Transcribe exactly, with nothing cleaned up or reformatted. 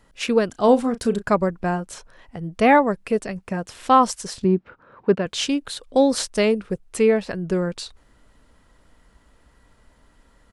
She went over to the cupboard bed, and there were Kit and Kat fast asleep, with their cheeks all stained with tears and dirt.